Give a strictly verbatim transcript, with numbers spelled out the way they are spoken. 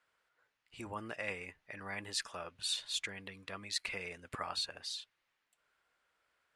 He won the A and ran his clubs, stranding Dummies K in the process.